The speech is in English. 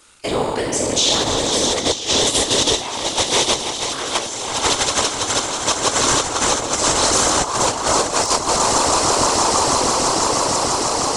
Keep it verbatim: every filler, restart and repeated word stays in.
It opens and shutters.